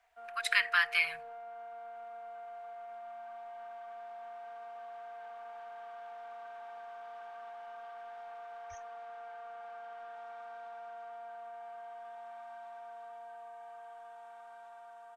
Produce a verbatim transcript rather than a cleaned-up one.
कुछ कर पाते हैं।